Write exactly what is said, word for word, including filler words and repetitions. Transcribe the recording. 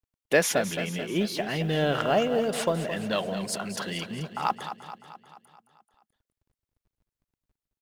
Deshalb lehne ich eine Reihe von Änderungsanträgen ab.